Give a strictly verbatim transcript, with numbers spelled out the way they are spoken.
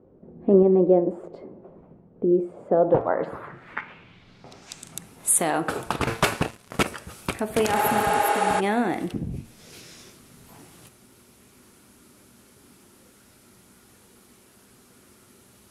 hanging against these cell doors. So, hopefully y'all see what's going on.